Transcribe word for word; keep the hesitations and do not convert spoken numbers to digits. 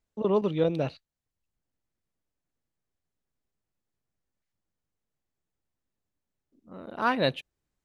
Olur olur, gönder. Aynen.